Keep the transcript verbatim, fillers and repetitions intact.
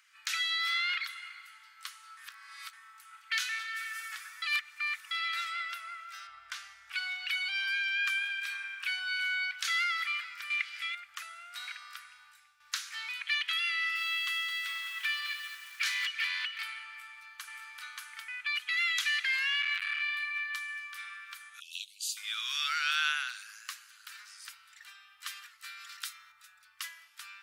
Your eyes